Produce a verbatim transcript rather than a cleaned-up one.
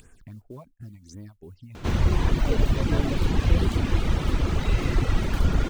And what an example he had.